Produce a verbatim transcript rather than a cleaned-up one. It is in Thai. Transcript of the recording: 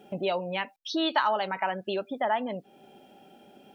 อย่างเดียวอย่างเงี้ยพี่จะเอาอะไรมาการันตีว่าพี่จะได้เงิน